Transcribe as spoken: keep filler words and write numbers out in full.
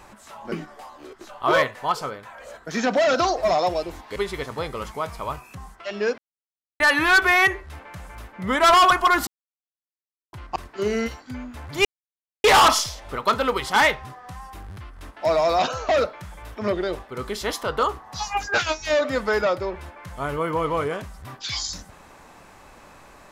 A ver, vamos a ver. ¡Que sí se puede, tú! ¡Hola, al agua, tú! Que sí que se pueden con los squads, chaval. El noob. ¡Mira el Leuven! ¡Mira, voy por el... ¡Dios! ¿Pero cuántos Leuvens hay? ¡Hola, hola, hola! No me lo creo. ¿Pero qué es esto, tú? ¡Qué pena, tú! A ver, voy, voy, voy, eh.